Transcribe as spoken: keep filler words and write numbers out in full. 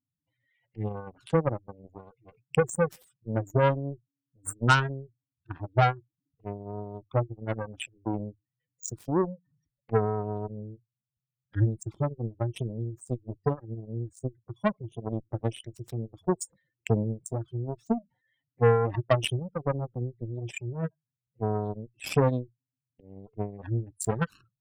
עכשיו זה כסף, מזון, זמן, אהבה, כל הדברים האלה משלבים סופרים. הניצחון כמובן שאני משיג יותר, אני משיג פחות, משהו להתפרש כספים מבחוץ, כי אני מצליח להשיג. הפרשנות הרבה מאוד פעמים תהיה שונה של המנצח,